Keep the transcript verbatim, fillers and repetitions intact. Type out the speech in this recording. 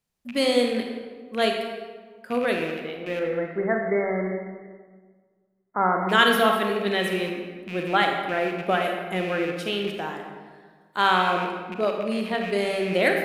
been, like, co-regulating, really, like, we have been um, not as often even as we would like, right? But and we're gonna change that. Um, but we have been there